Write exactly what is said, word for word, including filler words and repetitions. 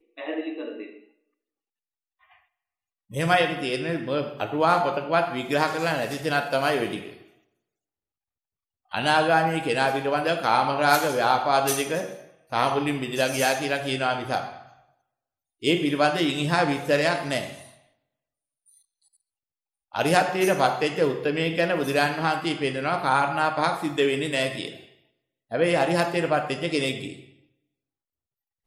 පැහැදිලි කර දෙන්න. මෙහෙමයි අපි තේරෙන්නේ අටුවා පොතකවත් විග්‍රහ කරලා නැති තැනක් තමයි ඔය ටික. අනාගාමී කෙනා පිළිබඳව කාමරාග ව්‍යාපාද දෙක සාමුලින් මිදලා ගියා කියලා කියනවා මිසක් ඒ පිළිබඳ ඉන්හිහා විස්තරයක් නැහැ. අරිහත්ත්වයට පත් වෙච්ච උත්තමයේ කියන බුදුරන් වහන්සේ පෙන්නනවා කාරණා පහක් සිද්ධ වෙන්නේ නැහැ කියලා. හැබැයි අරිහත්ත්වයට පත් වෙච්ච කෙනෙක්ගේ